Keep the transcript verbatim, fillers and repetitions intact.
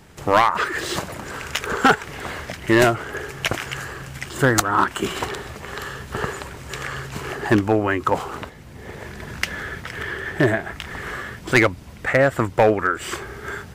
rocks. You know, it's very rocky. And Bullwinkle. Yeah, it's like a path of boulders.